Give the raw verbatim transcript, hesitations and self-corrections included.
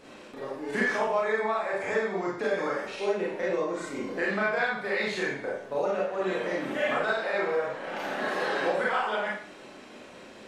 في خبرين، واحد حلو والتاني وحش. قول لي الحلو يا ابوس ايدك. المدام تعيش انت. بقول لك قول لي الحلو. ما ده الحلو يا ابني. هو في احلى من